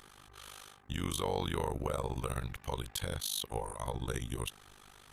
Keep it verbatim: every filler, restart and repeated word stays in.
Use all your well-learned politesse, or I'll lay your